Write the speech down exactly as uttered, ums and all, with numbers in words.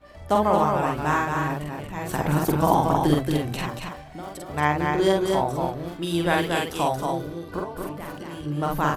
ต้องระวังอะไรบ้างนะคะทางสาธารณสุขก็ออกมาเตือนเตือนค่ะนอกจากนั้นเรื่องของมีรายละเอียดของโรคมาฝาก